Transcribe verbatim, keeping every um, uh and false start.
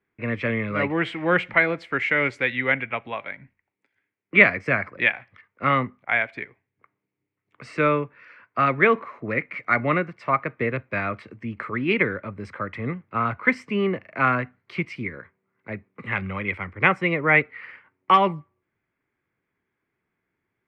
Gonna genuinely like the worst worst pilots for shows that you ended up loving. Yeah, exactly. Yeah. Um, I have too. So, uh, real quick, I wanted to talk a bit about the creator of this cartoon, uh, Christine uh, Kittier. I have no idea if I'm pronouncing it right. I'll